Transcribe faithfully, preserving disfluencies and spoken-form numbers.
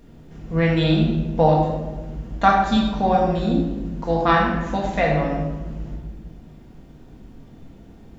Renee bought Takikomi Gohan for Fallon.